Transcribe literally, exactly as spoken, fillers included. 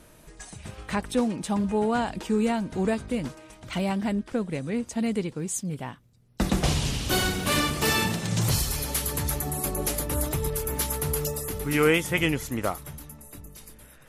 각종 정보와 교양, 오락 등 다양한 프로그램을 전해드리고 있습니다. 브이오에이 세계뉴스입니다.